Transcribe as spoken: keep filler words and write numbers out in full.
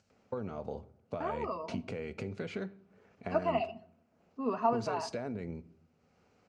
horror novel by Oh. P K Kingfisher. And Okay. Ooh, how it was was that? outstanding